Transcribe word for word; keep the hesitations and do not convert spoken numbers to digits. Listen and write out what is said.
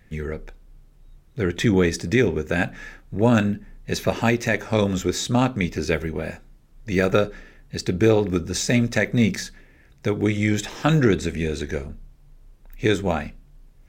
Europe. There are two ways to deal with that. One is for high-tech homes with smart meters everywhere. The other is to build with the same techniques that were used hundreds of years ago. Here's why.